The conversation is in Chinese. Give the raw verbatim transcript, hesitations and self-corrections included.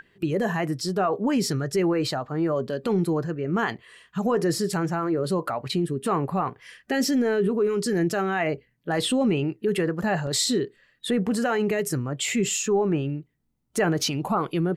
别的孩子知道为什么这位小朋友的动作特别慢，或者是常常有时候搞不清楚状况，但是呢如果用智能障碍来说明又觉得不太合适，所以不知道应该怎么去说明这样的情况，有没有